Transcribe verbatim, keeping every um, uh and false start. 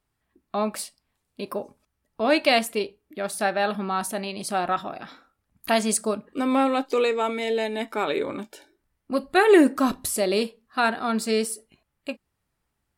onks niinku oikeesti jossain velhomaassa niin isoja rahoja? Tai siis kun... No mulle tuli vaan mieleen ne kaljunat. Mut pölykapselihan on siis...